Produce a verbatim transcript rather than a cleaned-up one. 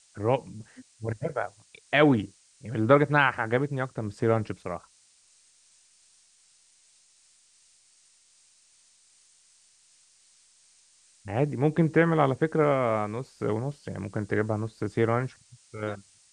الر- مرعبه قوي، يعني لدرجه انها عجبتني اكتر من السي رانش بصراحه. عادي، ممكن تعمل على فكره نص ونص، يعني ممكن تجيبها نص سي رانش.